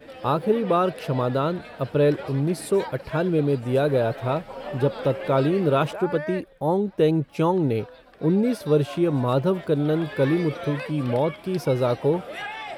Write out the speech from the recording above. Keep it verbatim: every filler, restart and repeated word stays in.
आखिरी बार क्षमादान अप्रैल उन्नीस सौ अट्ठानवे में दिया गया था जब तत्कालीन राष्ट्रपति ओंग तेंग च्योंग ने उन्नीस वर्षीय माधव कन्नन कलीमुथु की मौत की सजा को